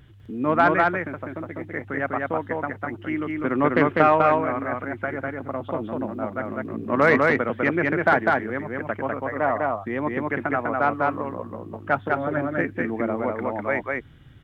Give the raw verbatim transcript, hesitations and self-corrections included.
no darle, no darle esa sensación de que, que esto ya pasó, pasó que estamos tranquilos, pero no he pensado en las necesarias áreas para Osorno, no, la verdad no, no, no lo he hecho, pero si es necesario, vemos que esta cosa se agrava, si vemos que empiezan a brotar los casos nuevamente, sin lugar a dudas que lo vamos a ver.